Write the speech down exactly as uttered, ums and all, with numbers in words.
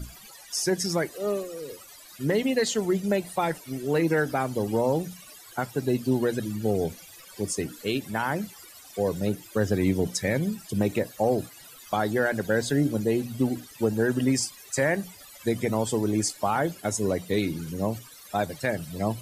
Six is like, ugh. Maybe they should remake five later down the road after they do Resident Evil, let's say eight, nine, or make Resident Evil ten to make it oh by year anniversary when they do when they release ten, they can also release five as a, like, hey, you know, five and ten, you know.